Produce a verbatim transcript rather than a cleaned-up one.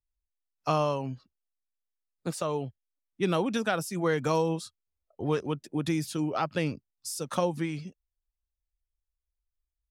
Um, and so, you know, we just got to see where it goes with, with, with these two. I think Sokovia